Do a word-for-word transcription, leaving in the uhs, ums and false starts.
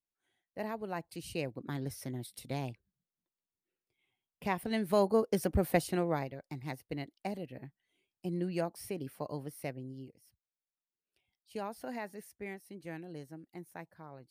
that I would like to share with my listeners today. Kathleen Vogel is a professional writer and has been an editor in New York City for over seven years. She also has experience in journalism and psychology.